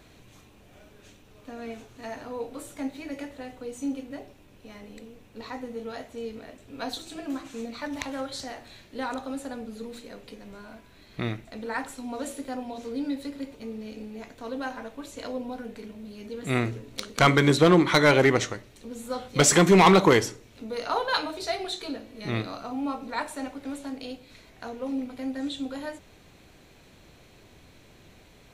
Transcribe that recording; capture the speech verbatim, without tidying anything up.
تمام. هو بص كان في دكاتره كويسين جدا يعني لحد دلوقتي ما شفتش منهم من حد حاجه وحشه ليها علاقه مثلا بظروفي او كده، ما م. بالعكس هم بس كانوا مغضوضين من فكره ان ان طالبه على كرسي اول مره تجيلهم، هي دي بس م. كان بالنسبه لهم حاجه غريبه شويه بالظبط يعني. بس كان في معامله كويسه ب... اه لا ما فيش اي مشكله يعني. هم بالعكس انا كنت مثلا ايه اقول لهم المكان ده مش مجهز